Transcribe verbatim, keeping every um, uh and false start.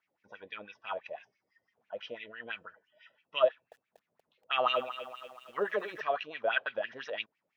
since I've been doing this podcast. I can't even remember. But um, we're going to be talking about Avengers Endgame.